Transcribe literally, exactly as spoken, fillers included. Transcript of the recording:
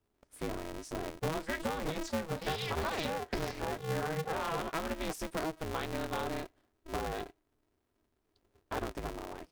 feelings. Like, well, if you're going into it with that mind, um, I'm gonna be super open-minded about it, but I don't think I'm gonna like